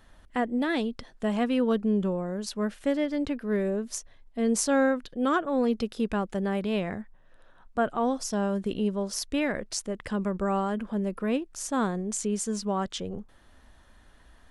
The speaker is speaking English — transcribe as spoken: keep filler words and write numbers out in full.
At night, the heavy wooden doors were fitted into grooves and served not only to keep out the night air, but also the evil spirits that come abroad when the great sun ceases watching.